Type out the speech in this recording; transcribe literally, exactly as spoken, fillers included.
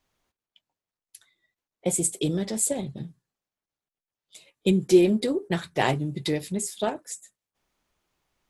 Es ist immer dasselbe. Indem du nach deinem Bedürfnis fragst,